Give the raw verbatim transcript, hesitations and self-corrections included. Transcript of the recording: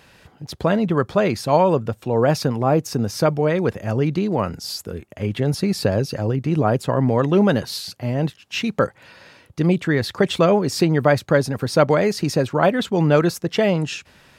It's planning to replace all of the fluorescent lights in the subway with L E D ones. The agency says L E D lights are more luminous and cheaper. Demetrius Critchlow is Senior Vice President for Subways. He says riders will notice the change.